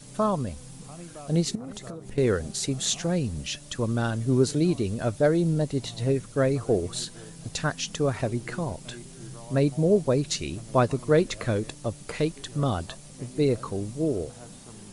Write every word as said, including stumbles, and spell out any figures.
farming, and his nautical appearance seemed strange to a man who was leading a very meditative grey horse attached to a heavy cart, made more weighty by the great coat of caked mud the vehicle wore.